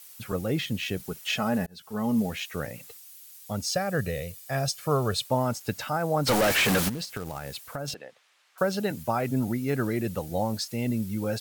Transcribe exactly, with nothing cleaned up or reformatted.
relationship with China has grown more strained. On Saturday, asked for a response to Taiwan's election of Mister Li as president, President Biden reiterated the long-standing U S